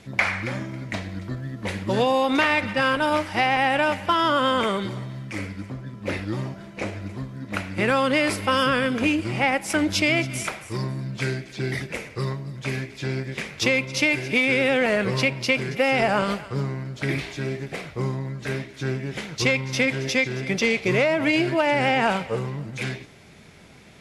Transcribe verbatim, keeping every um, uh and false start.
Old MacDonald had a farm, and on his farm he had some chicks. Chick, chick here and chick, chick there. Chick, chick, chick and chicken everywhere.